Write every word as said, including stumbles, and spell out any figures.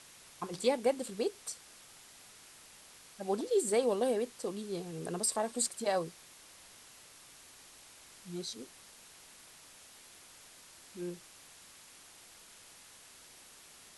عملتيها بجد في البيت؟ طب قولي لي ازاي، والله يا بنت قولي لي، يعني انا بصرف عليها فلوس كتير قوي. ماشي. مم.